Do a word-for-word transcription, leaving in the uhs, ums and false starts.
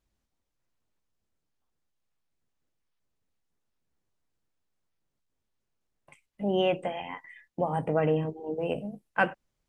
ये तो है यार, बहुत बढ़िया मूवी है। अब